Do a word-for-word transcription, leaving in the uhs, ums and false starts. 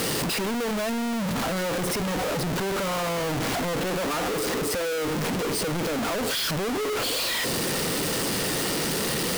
Schulungen, das Thema also Bürger, Bürgerrat ist, ist, ja, ist ja wieder ein Aufschwung.